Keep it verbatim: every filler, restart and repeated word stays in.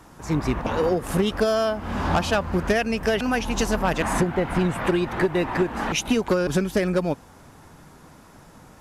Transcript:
Simțit o frică așa puternică și nu mai știi ce să faci. Sunteți instruit cât de cât. Știu că să nu stai lângă mob.